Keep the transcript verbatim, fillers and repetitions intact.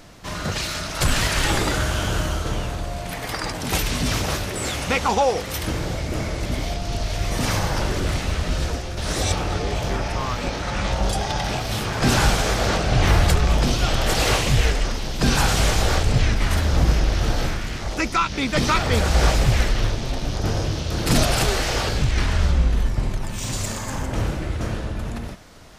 Make a hole! They got me! They got me!